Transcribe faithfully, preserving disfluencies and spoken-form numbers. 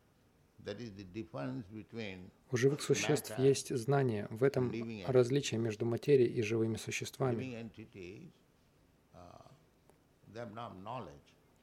У живых существ есть знание. В этом различие между материей и живыми существами.